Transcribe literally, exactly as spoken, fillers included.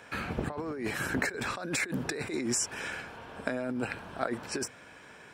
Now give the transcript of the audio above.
probably a good hundred days, and I just